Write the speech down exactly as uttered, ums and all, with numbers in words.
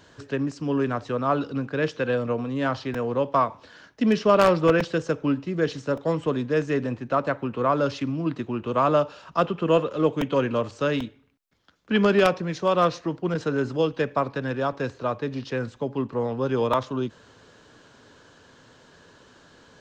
extremismului național în creștere în România și în Europa, Timișoara își dorește să cultive și să consolideze identitatea culturală și multiculturală a tuturor locuitorilor săi. Primăria Timișoara își propune să dezvolte parteneriate strategice în scopul promovării orașului